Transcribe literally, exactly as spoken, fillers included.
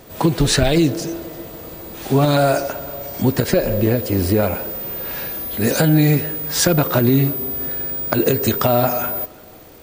كنت سعيد ومتفائل بهذه الزيارة، لأني سبق لي الالتقاء